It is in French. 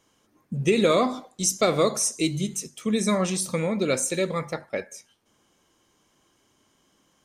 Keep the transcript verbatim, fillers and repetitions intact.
Dès lors, Hispavox édite tous les enregistrements de la célèbre interprète.